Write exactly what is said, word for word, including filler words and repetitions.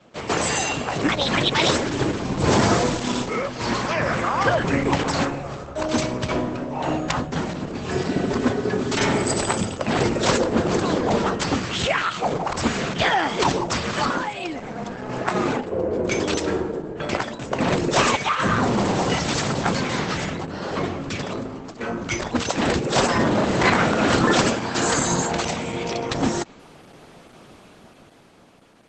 Money, money, money.